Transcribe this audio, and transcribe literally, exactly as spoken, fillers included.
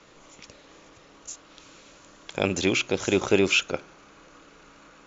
андрюшка хрю хрюшка